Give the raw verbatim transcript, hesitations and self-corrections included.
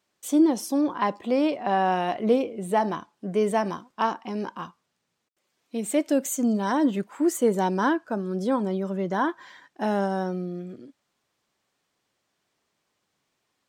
racines sont appelées euh, les amas, des amas, A M A. Et ces toxines-là, du coup, ces amas, comme on dit en Ayurveda, euh,